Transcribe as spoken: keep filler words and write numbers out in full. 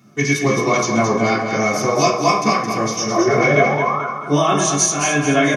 We just wanted to let you know we're back. Uh, so a lot, lot of talking to us. How you doing? Well, I'm just excited that I got